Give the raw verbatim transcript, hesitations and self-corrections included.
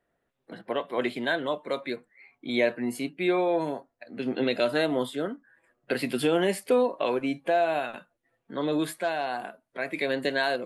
pues, pro, original, ¿no? Propio. Y al principio pues, me causaba emoción, pero si te soy honesto, ahorita no me gusta prácticamente nada de lo